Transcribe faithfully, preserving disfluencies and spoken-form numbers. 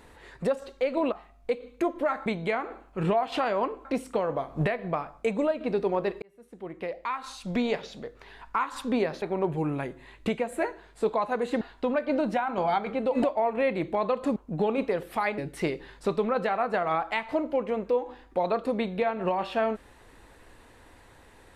Just এগুলা একটু প্রাকবিজ্ঞান রসায়ন টিস করবা, দেখবা এগুলাই কিন্তু তোমাদের এসএসসি পরীক্ষায় আসবি আসবে আসবি আসে, কোনো ভুল নাই, ঠিক আছে? সো কথা বেশি, তোমরা কিন্তু জানো আমি কিন্তু অলরেডি পদার্থ গণিতের ফাইনাল আছে। সো তোমরা যারা যারা এখন পর্যন্ত পদার্থ বিজ্ঞান রসায়ন